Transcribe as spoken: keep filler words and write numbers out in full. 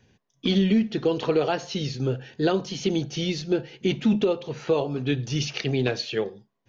Il lutte contre le racisme, l'antisémitisme et toute autre forme de discrimination.